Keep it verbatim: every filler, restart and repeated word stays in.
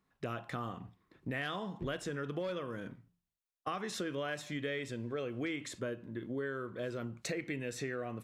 dot com. Now, let's enter the boiler room. Obviously, the last few days and really weeks, but we're, as I'm taping this here on the